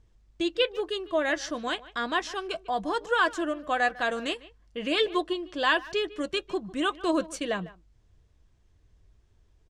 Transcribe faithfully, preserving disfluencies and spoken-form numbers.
Ticket booking করার সময় আমার সঙ্গে অভদ্র আচরণ করার কারণে রেল বুকিং ক্লার্কটির প্রতি খুব বিরক্ত হচ্ছিলাম।